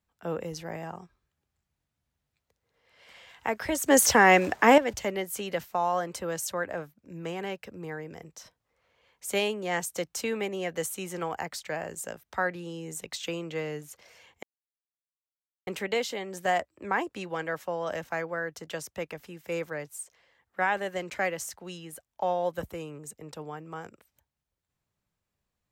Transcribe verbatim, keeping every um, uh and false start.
O Israel. At Christmas time, I have a tendency to fall into a sort of manic merriment, saying yes to too many of the seasonal extras of parties, exchanges, and traditions that might be wonderful if I were to just pick a few favorites, rather than try to squeeze all the things into one month.